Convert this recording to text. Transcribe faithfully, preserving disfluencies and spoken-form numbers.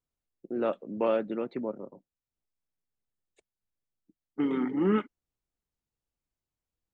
لا بقى دلوقتي بره. مهم.